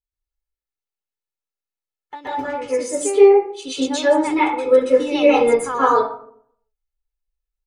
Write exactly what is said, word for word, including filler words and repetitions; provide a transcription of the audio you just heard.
Unlike your sister, she chose not to interfere in this call.